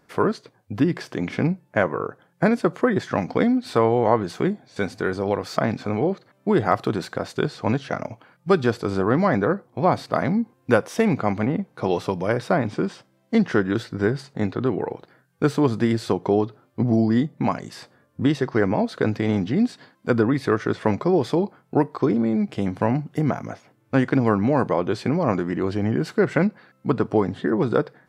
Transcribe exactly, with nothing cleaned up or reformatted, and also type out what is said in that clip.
First, the extinction ever. And it's a pretty strong claim, so obviously, since there is a lot of science involved, we have to discuss this on the channel. But just as a reminder, last time, that same company, Colossal Biosciences, introduced this into the world. This was the so-called woolly mice, basically a mouse containing genes that the researchers from Colossal were claiming came from a mammoth. Now you can learn more about this in one of the videos in the description, but the point here was that